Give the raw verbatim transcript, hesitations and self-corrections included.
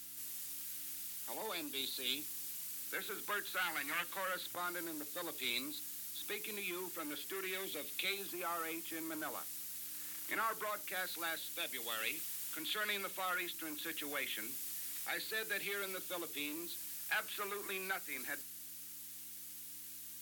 Hello, N B C. This is Bert Salin, your correspondent in the Philippines, speaking to you from the studios of K Z R H in Manila. In our broadcast last February concerning the Far Eastern situation, I said that here in the Philippines, absolutely nothing had